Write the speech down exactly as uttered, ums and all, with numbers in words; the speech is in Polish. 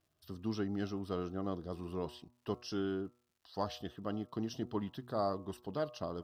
jest w dużej mierze uzależniona od gazu z Rosji. To czy właśnie chyba niekoniecznie polityka gospodarcza, ale